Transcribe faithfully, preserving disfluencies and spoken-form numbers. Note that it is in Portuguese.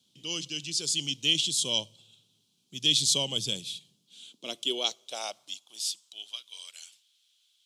dois, Deus disse assim: me deixe só, me deixe só, Moisés, para que eu acabe com esse povo agora.